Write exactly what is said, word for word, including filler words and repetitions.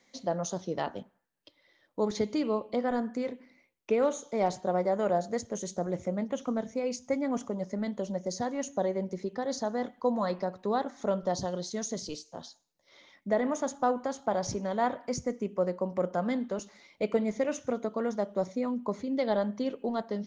da nosa cidade. O obxectivo é garantir que os e as traballadoras destes establecementos comerciais teñan os coñecementos necesarios para identificar e saber como hai que actuar fronte ás agresións sexistas. Daremos as pautas para sinalar este tipo de comportamentos e coñecer os protocolos de actuación co fin de garantir unha atención